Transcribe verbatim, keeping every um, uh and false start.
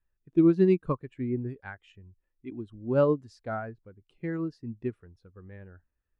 If there was any coquetry in the action, it was well disguised by the careless indifference of her manner.